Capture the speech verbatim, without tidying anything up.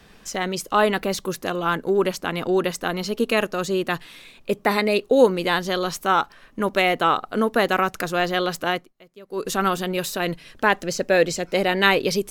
Se, mistä aina keskustellaan uudestaan ja uudestaan, ja sekin kertoo siitä, että tähän ei ole mitään sellaista nopeata, nopeata ratkaisua ja sellaista, että, että joku sanoo sen jossain päättävissä pöydissä, että tehdään näin, ja sitten